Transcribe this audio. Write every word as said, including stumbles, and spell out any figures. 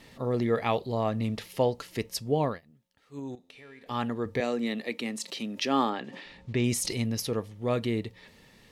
earlier outlaw named Fulk Fitzwarren, who carried on a rebellion against King John based in the sort of rugged